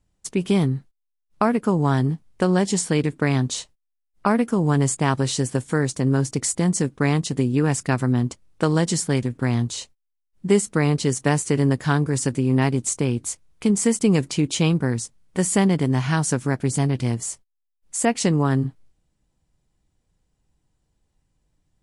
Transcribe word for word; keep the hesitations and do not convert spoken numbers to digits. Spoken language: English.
Let's begin. Article one. The Legislative Branch. Article one establishes the first and most extensive branch of the U S government, the legislative branch. This branch is vested in the Congress of the United States, consisting of two chambers, the Senate and the House of Representatives. Section one.